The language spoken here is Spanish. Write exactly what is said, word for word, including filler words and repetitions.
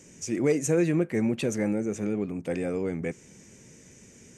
Sí, güey, ¿sabes? Yo me quedé muchas ganas de hacer el voluntariado en B E T.